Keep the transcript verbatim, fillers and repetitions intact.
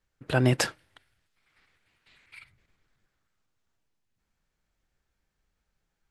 planeta.